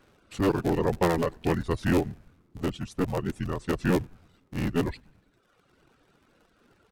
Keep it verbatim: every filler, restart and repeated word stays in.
se recordarán para la actualización del sistema de financiación y de los